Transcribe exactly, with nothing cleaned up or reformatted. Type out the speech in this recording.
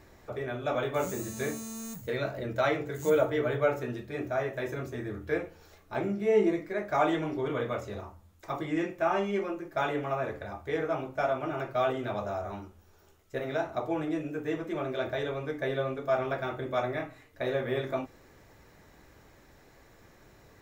அப்படியே நல்லா வழிபாடு செஞ்சுட்டு சரிங்களா, என் தாயின் திருக்கோயில் அப்படியே வழிபாடு செஞ்சுட்டு என் தாயை தரிசனம் செய்து விட்டு அங்கே இருக்கிற காளியம்மன் கோவில் வழிபாடு செய்யலாம். அப்போ இது என் தாயே வந்து காளியம்மனாக தான் இருக்கிறான், பேர் தான் முத்தாரம்மன், ஆனால் காளியின் அவதாரம் சரிங்களா. அப்போ நீங்கள் இந்த தெய்வத்தையும் வணங்கலாம். கையில் வந்து கையில் வந்து பாரு, நல்லா கணக்கு பண்ணி பாருங்கள், கையில் வேல் கம்